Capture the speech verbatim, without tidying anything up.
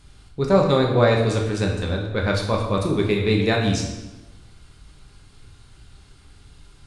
Without knowing why it was a presentiment, perhaps Puffpa too became vaguely uneasy.